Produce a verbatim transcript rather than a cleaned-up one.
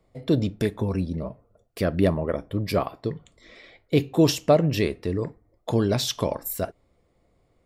di pecorino che abbiamo grattugiato e cospargetelo con la scorza.